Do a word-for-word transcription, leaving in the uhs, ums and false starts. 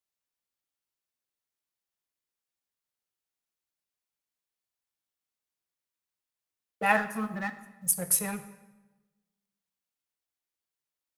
Claro, es una gran satisfacción.